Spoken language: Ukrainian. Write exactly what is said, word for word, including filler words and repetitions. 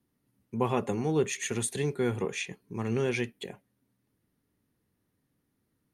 Багата молодь, що розтринькує гроші, марнує життя.